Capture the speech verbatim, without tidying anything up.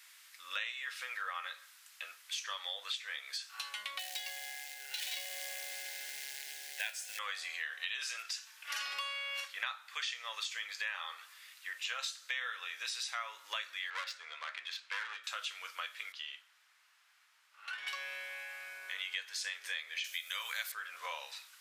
Lay your finger on it and strum all the strings. That's the noise you hear. It isn't, you're not pushing all the strings down, you're just barely, this is how lightly you're resting them. I can just barely touch them with my pinky. And you get the same thing. There should be no effort involved.